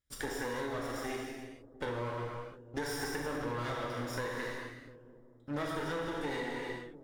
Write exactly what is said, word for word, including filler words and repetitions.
que se más así, pero Dios que esté controlado, no sé. No es que